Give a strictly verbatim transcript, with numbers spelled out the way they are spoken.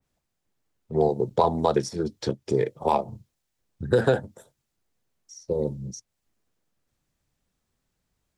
もう、もう晩までずっとやって、はい。そうなんです。